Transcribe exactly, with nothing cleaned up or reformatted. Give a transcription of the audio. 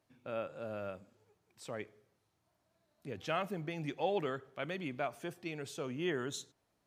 uh, uh, sorry, yeah, Jonathan being the older by maybe about fifteen or so years,